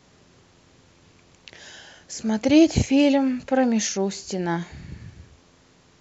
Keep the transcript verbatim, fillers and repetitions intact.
смотреть фильм про мишустина